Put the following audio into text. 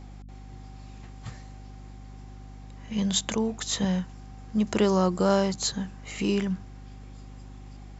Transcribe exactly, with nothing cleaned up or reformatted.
инструкция не прилагается фильм